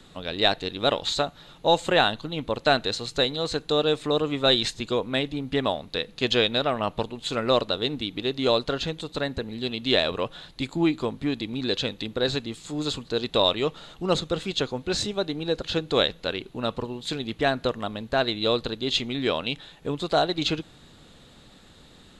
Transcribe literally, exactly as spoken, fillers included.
Gagliardi e Rivarossa, offre anche un importante sostegno al settore florovivaistico made in Piemonte, che genera una produzione lorda vendibile di oltre centotrenta milioni di euro, di cui con più di millecento imprese diffuse sul territorio, una superficie complessiva di milletrecento ettari, una produzione di piante ornamentali di oltre dieci milioni e un totale di circa